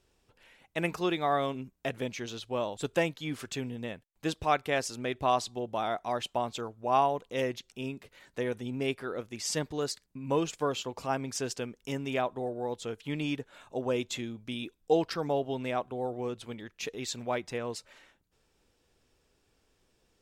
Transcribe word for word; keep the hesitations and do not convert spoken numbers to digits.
and including our own adventures as well. So thank you for tuning in. This podcast is made possible by our sponsor, Wild Edge Incorporated. They are the maker of the simplest, most versatile climbing system in the outdoor world. So if you need a way to be ultra mobile in the outdoor woods when you're chasing whitetails,